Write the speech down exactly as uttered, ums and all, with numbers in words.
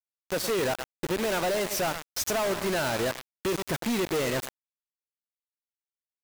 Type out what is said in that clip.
stasera, che per me è una valenza straordinaria per capire bene